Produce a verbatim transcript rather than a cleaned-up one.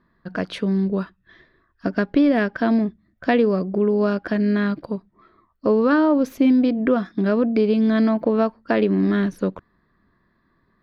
akacungwa. Akapiira akamu kali waggulu w'akannaako. Obubaawo busimbiddwa nga buddiringana okuva ku kali mu maaso.